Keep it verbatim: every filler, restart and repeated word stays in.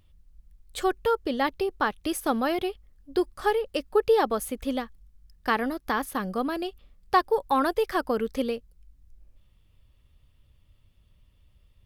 ଛୋଟ ପିଲାଟି ପାର୍ଟି ସମୟରେ ଦୁଃଖରେ ଏକୁଟିଆ ବସିଥିଲା, କାରଣ ତା' ସାଙ୍ଗମାନେ ତାକୁ ଅଣଦେଖା କରୁଥିଲେ।